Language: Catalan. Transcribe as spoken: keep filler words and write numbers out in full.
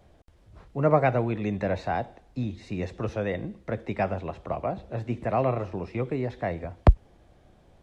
Una vegada oït l'interessat i, si és procedent, practicades les proves, es dictarà la resolució que hi escaiga.